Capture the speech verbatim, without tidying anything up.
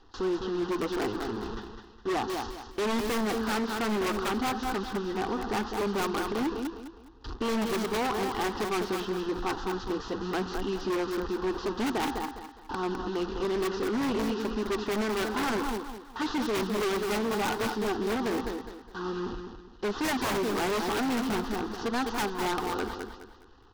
Please, can you do this right for me? Yes. Anything that comes from your contacts comes from your network. That's inbound marketing. Being visible and active on social media platforms makes it much easier for people to do that. Um, and it makes it really easy for people to remember, oh, Hutchinson who was writing about this and that and the other. Um, it's their time, right? So I'm going to contact. So that's how that works.